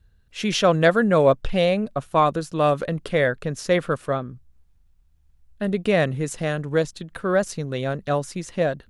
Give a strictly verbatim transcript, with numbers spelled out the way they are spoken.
She shall never know a pang a father's love and care can save her from." And again his hand rested caressingly on Elsie's head.